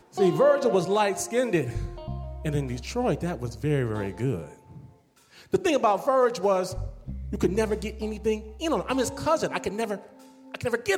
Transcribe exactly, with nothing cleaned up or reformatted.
See, Virgil was light-skinned, and in Detroit, that was very, very good. The thing about Virgil was you could never get anything in on him. I'm his cousin. I could never, I could never get